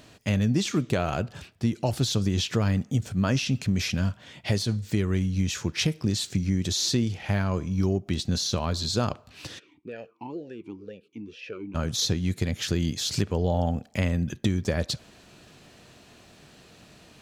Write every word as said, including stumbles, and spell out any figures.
And in this regard, the Office of the Australian Information Commissioner has a very useful checklist for you to see how your business sizes up. Now, I'll leave a link in the show notes so you can actually slip along and do that.